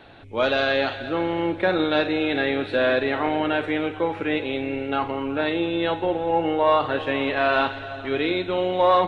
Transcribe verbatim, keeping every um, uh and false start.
ولا يحزنك الذين يسارعون في الكفر إنهم لن يضروا الله شيئا يريد الله